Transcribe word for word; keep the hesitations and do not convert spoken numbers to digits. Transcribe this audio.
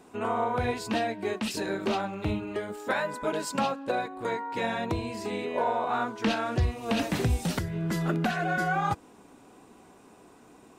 Always negative, I need new friends, but it's not that quick and easy, or I'm drowning, let me free. I'm better off.